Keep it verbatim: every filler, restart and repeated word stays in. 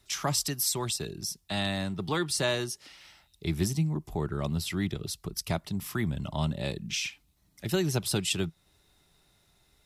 trusted sources. And the blurb says, a visiting reporter on the Cerritos puts Captain Freeman on edge. I feel like this episode should have